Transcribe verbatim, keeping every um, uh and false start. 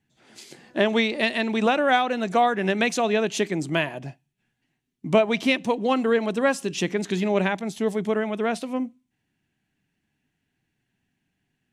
And we, and, and we let her out in the garden. It makes all the other chickens mad. But we can't put Wonder in with the rest of the chickens because you know what happens to her if we put her in with the rest of them?